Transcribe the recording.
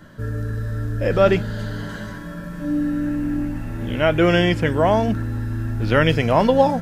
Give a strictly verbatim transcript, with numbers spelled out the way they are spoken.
Hey, buddy. You're not doing anything wrong? Is there anything on the wall?